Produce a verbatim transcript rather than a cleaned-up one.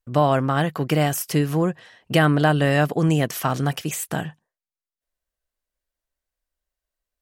barmark och grästuvor, gamla löv och nedfallna kvistar.